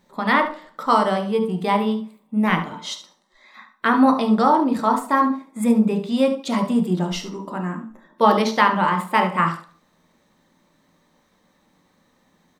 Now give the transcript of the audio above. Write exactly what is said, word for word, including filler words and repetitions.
کند کارایی دیگری نداشت. اما انگار میخواستم زندگی جدیدی را شروع کنم. بالشتم را از سر تخت